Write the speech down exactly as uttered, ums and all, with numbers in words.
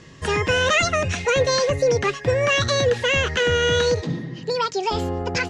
So, but I hope one day you'll see me for who I am inside. Miraculous, the